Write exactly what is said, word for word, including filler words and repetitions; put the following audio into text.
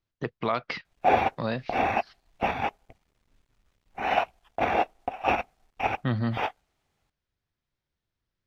Des plaques. Ouais. Mhm.